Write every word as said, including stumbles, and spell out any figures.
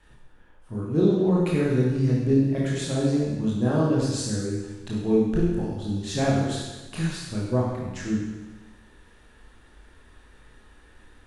For a little more care than he had been exercising was now necessary to avoid pitfalls and shadows cast by rock and tree.